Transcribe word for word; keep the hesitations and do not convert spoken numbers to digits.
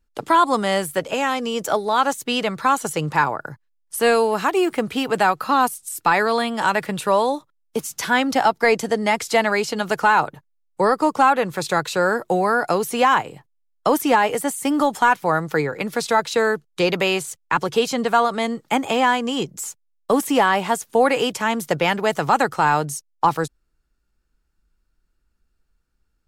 The problem is that A I needs a lot of speed and processing power. So how do you compete without costs spiraling out of control? It's time to upgrade to the next generation of the cloud, Oracle Cloud Infrastructure, or O C I. O C I is a single platform for your infrastructure, database, application development, and A I needs. O C I has four to eight times the bandwidth of other clouds, offers